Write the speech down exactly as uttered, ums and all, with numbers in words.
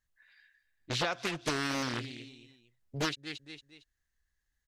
Já tentei. Deixa, deixa, deixa, deixa.